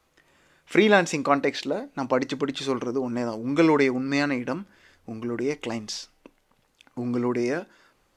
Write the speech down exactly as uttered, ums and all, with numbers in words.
Freelancing கான்டெக்ஸ்டில் நான் படித்து படித்து சொல்கிறது ஒன்றே தான். உங்களுடைய உண்மையான இடம் உங்களுடைய கிளைண்ட்ஸ், உங்களுடைய